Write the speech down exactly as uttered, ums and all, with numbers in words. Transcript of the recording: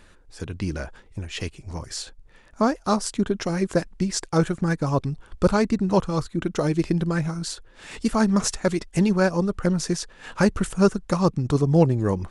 said Adela in a shaking voice. "I asked you to drive that beast out of my garden, but I did not ask you to drive it into my house. If I must have it anywhere on the premises, I prefer the garden to the morning-room."